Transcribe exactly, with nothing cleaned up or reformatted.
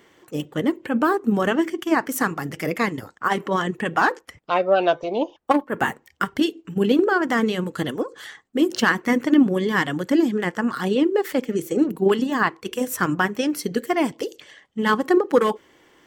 එක්වන ප්‍රභාත් මොරවකගේ අපි සම්බන්ධ කරගන්නවා. අයිබෝන් ප්‍රභාත්. අයිබෝන් අපිනි. ඔව් ප්‍රභාත්. අපි මුලින්ම අවධානය යොමු කරමු මේ ජාත්‍යන්තර මූල්‍ය අරමුදල එහෙම නැත්නම් I M F එක විසින් ගෝලීය ආර්ථිකය සම්බන්ධයෙන් සිදු කර ඇති නවතම පුරෝ